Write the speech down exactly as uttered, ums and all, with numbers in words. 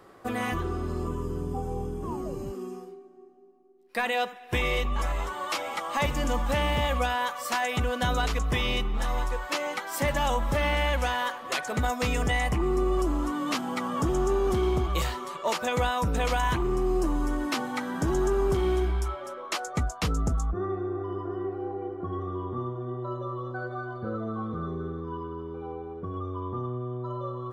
가렵빛 하이든 오페라 사이로 나와 그 빛 세다 오페라 날 것만 리오넷 오페라 오페라